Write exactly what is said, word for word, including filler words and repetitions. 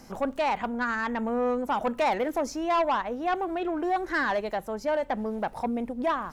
คนแก่ทำงานนะมึงสอนคนแก่เล่นโซเชียลว่ะไอ้เหี้ยมึงไม่รู้เรื่องหาอะไรเกี่ยวกับโซเชียลเลยแต่มึงแบบคอมเมนต์ทุกอย่าง